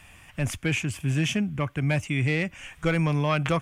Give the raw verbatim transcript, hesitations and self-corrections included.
and specialist physician, Doctor Matthew Hare. Got him online. Doctor